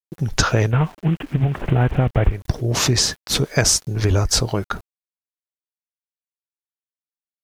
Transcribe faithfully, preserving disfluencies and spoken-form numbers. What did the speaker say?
Trainer und Übungsleiter bei den Profis zur ersten Villa zurück.